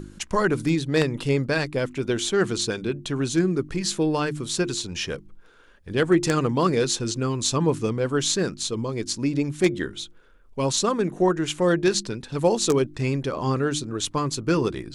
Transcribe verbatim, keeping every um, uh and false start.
Part of these men came back after their service ended to resume the peaceful life of citizenship, and every town among us has known some of them ever since among its leading figures, while some in quarters far distant have also attained to honors and responsibilities.